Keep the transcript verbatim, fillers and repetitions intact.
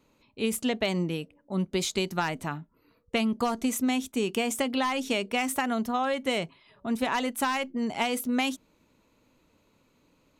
ist lebendig und besteht weiter. Denn Gott ist mächtig, er ist der gleiche, gestern und heute und für alle Zeiten, er ist mächtig.